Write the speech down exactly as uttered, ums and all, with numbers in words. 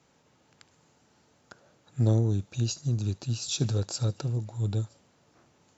новые песни две тысячи двадцатого года